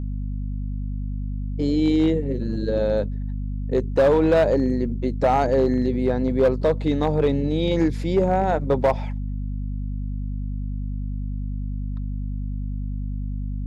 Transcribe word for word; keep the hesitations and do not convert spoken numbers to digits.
ايه ال- الدولة اللي بتاع اللي بي- يعني بيلتقي نهر النيل فيها ببحر؟